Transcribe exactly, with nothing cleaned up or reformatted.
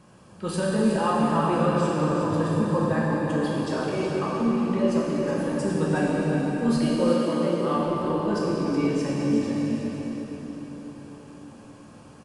तो सर्टेनली आप यहाँ पे अगर सक्सेसफुल कॉन्टैक्ट मैनेजर्स पे जाके अपनी डिटेल्स अपनी प्रेफरेंसेस बताइए, उसके कॉरस्पॉन्डिंग आप ब्रोकर्स की डिटेल्स सेंड कीजिए।